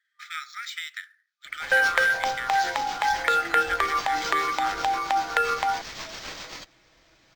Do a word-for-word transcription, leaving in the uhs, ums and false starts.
fazla şeydi. Tutarca sahibi kendisi. Bizim üst finalde böyle bir rakipleri vardı.